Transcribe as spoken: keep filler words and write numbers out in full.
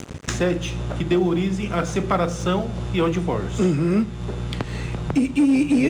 sete que deu origem à separação e ao divórcio. Uhum. E, e,